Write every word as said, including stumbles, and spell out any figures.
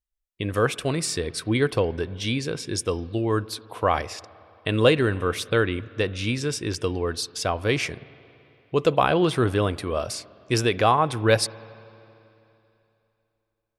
In verse twenty-six, we are told that Jesus is the Lord's Christ, and later in verse thirty, that Jesus is the Lord's salvation. What the Bible is revealing to us is that God's rest